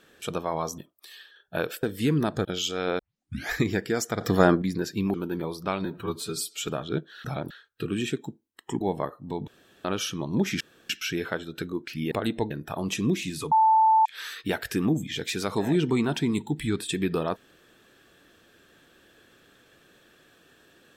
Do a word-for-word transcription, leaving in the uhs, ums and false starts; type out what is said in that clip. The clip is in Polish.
sprzedawała z niej. Wiem na pewno, że jak ja startowałem biznes i będę miał zdalny proces sprzedaży, to ludzie się kupują w głowach, bo ale Szymon, musisz przyjechać do tego klienta, pali pogęta, on ci musi zobaczyć, jak ty mówisz, jak się zachowujesz, bo inaczej nie kupi od ciebie dorad.